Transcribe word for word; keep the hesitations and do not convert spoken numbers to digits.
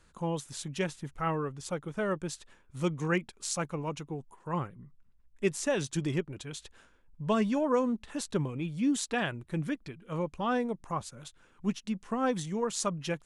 calls the suggestive power of the psychotherapist the great psychological crime. It says to the hypnotist, "By your own testimony you stand convicted of applying a process which deprives your subject